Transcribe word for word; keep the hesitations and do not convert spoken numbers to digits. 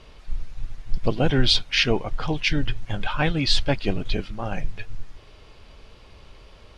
The letters show a cultured and highly speculative mind.